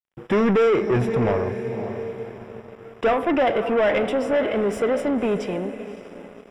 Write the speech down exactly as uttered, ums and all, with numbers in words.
Due date is tomorrow. Don't forget, if you are interested in the Citizen B team,